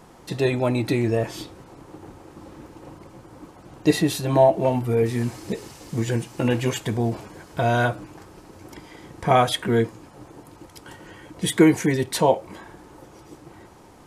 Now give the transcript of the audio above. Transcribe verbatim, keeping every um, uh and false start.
to do when you do this. This is the Mark one version. It was an, an adjustable uh, power screw. Just going through the top